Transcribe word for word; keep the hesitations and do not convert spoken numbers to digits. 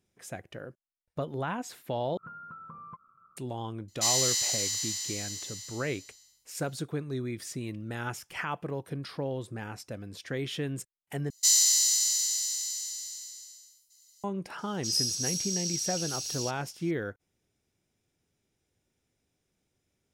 sector. But last fall, long dollar peg began to break. Subsequently, we've seen mass capital controls, mass demonstrations, and the long time since nineteen ninety-seven up to last year,